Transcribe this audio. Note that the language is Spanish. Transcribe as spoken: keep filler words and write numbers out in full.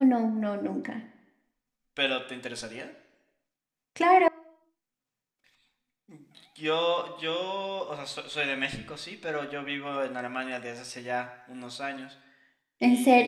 No, no, nunca. ¿Pero te interesaría? Claro. Yo, yo, o sea, so- soy de México, sí, pero yo vivo en Alemania desde hace ya unos años. ¿En Y serio?